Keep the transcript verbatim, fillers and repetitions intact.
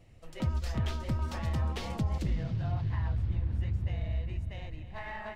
This round, this round, in the field, the house music steady, steady pound.